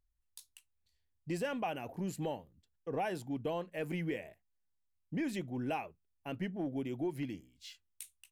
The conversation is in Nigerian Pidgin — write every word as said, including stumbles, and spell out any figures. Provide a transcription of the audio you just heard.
December na cruise month, rice go done everywhere, music go loud and people go dey go village.